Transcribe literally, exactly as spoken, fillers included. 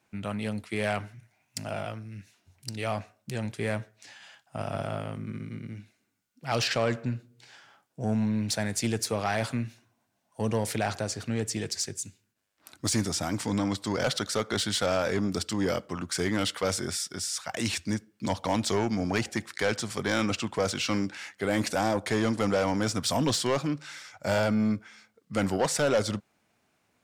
dann irgendwie, ähm, ja, irgendwie ähm, ausschalten, um seine Ziele zu erreichen oder vielleicht auch sich neue Ziele zu setzen. Was ich interessant gefunden habe, was du erst gesagt hast, ist auch eben, dass du ja, weil du gesehen hast, quasi, es, es reicht nicht nach ganz oben, um richtig Geld zu verdienen, dass du quasi schon gedacht, ah, okay, irgendwann werden wir müssen etwas anderes suchen. Ähm, wenn was halt, also du